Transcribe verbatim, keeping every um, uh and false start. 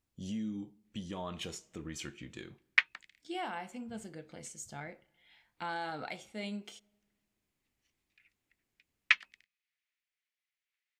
you beyond just the research you do? Yeah, I think that's a good place to start. Um, I think